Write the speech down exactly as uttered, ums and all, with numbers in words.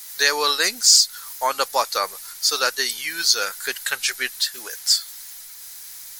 There were links on the bottom so that the user could contribute to it.